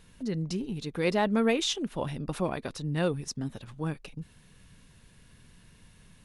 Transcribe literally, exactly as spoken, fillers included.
and indeed a great admiration for him before I got to know his method of working.